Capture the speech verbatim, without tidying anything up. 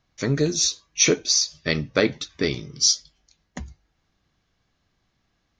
Fingers, chips and baked beans.